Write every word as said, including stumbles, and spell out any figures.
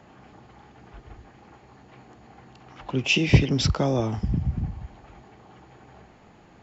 включи фильм скала